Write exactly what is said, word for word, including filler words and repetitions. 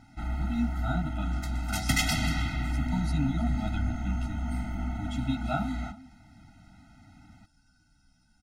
What are you glad about? Supposing your brother had been killed, would you be glad?